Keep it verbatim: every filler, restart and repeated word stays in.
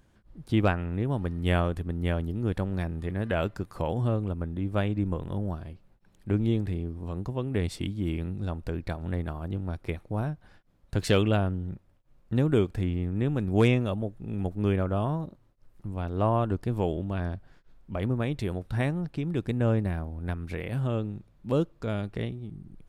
Chi bằng nếu mà mình nhờ thì mình nhờ những người trong ngành thì nó đỡ cực khổ hơn là mình đi vay đi mượn ở ngoài. Đương nhiên thì vẫn có vấn đề sĩ diện, lòng tự trọng này nọ, nhưng mà kẹt quá. Thực sự là nếu được thì nếu mình quen ở một một người nào đó và lo được cái vụ mà bảy mươi mấy triệu một tháng, kiếm được cái nơi nào nằm rẻ hơn, bớt uh, cái